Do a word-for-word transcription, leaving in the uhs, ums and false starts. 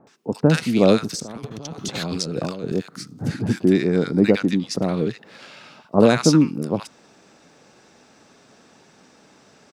od té chvíle ty zprávy pořád přicházely, ale jak ty negativní zprávy. Ale já jsem vlastně